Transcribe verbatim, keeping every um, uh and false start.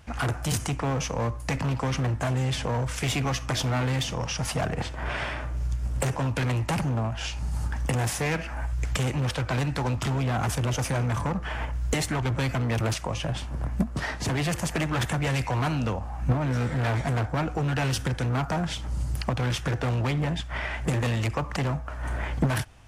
artísticos o técnicos, mentales o físicos, personales o sociales. El complementarnos, el hacer que nuestro talento contribuya a hacer la sociedad mejor, es lo que puede cambiar las cosas. ¿Sabéis estas películas que había de comando, ¿no? en, la, en la cual uno era el experto en mapas, otro el experto en huellas, el del helicóptero? Imagínate